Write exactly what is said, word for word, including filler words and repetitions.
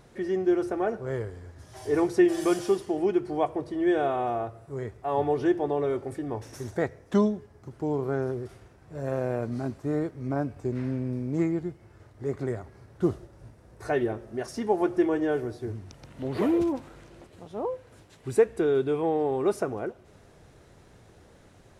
cuisine de l'os à moelle? Oui, oui, oui. Et donc c'est une bonne chose pour vous de pouvoir continuer à, oui. à en manger pendant le confinement? Il fait tout pour euh, euh, maintenir les clients, tout. Très bien. Merci pour votre témoignage, monsieur. Bonjour. Bonjour. Vous êtes devant l'os à moelle.